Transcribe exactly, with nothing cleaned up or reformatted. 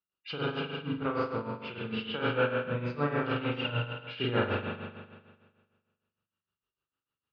Przede wszystkim prosto, przy tym szczerze, jest najważniejsze przyjaźń.